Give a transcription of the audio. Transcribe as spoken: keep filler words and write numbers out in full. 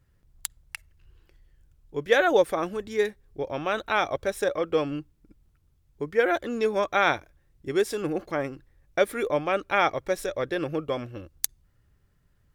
Obiara wɔ fa ahodie wɔ ɔman a ɔpɛ sɛ ɔdɔm. Obiara nni hɔ a yebesi no ho kwan afiri ɔman a ɔpɛ sɛ ɔde ne ho dɔm ho.